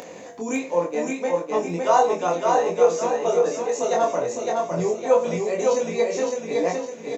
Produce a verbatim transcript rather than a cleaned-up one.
पूरी ऑर्गेनिक में हम निकाल निकाल निकाल एक सिंपल तरीके से यहाँ पर यहाँ पर न्यूक्लियोफिलिक एडिशन रिएक्शन